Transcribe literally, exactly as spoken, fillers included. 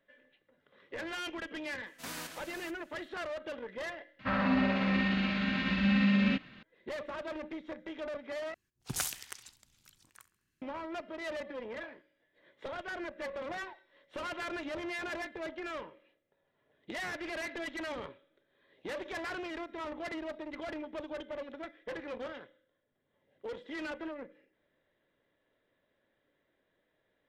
எல்லாம் குடிப்பீங்க. அது என்ன என்ன ஃபைவ் ஸ்டார் ஹோட்டல் இருக்கு? ஏன் சாதாரண டீ ஷர்ட் டீ கடை இருக்கு? நாலு பெரிய ரேட் வரீங்க. சாதாரண தேட்டர்ல சாதாரண எளிமையான ரேட் வைக்கணும். ஏன் அதிக ரேட் வைக்கணும்? எதுக்கு எல்லாருமே இருபத்தி நாலு கோடி இருபத்தஞ்சு கோடி முப்பது கோடி படம் எடுக்கணுமா? ஒரு ஸ்ரீநாத்னு